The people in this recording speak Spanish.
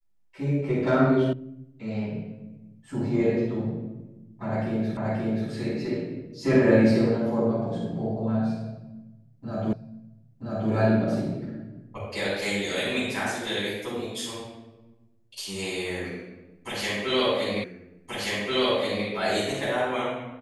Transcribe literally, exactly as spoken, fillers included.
¿Qué, qué cambios eh, sugieres tú para que eso, para que eso se, se, se realice de una forma pues un poco más natu- natural y pacífica? Ok, ok, yo en mi caso yo he visto mucho que, por ejemplo, en mi, por ejemplo, en mi país, Nicaragua,